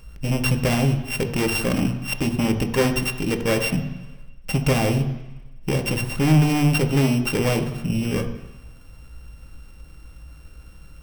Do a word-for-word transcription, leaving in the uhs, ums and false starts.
"Not today," said the astronomer, speaking with the greatest deliberation. "Today, we are just three millions of leagues away from Europe."